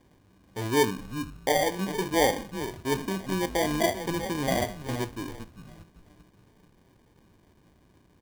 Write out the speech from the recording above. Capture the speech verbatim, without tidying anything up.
Don't forget, we're thinking about not finishing last in the